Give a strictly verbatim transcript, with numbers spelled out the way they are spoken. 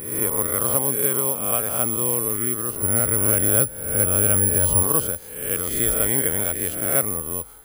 eh, porque Rosa Montero va dejando los libros con una regularidad verdaderamente asombrosa. Pero sí está bien que venga aquí a explicárnoslo.